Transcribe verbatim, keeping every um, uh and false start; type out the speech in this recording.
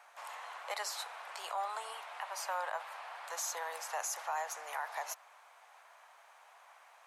It is the only episode of this series that survives in the archives.